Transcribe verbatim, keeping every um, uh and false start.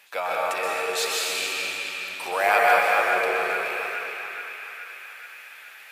God did was he grabbed a hold of me.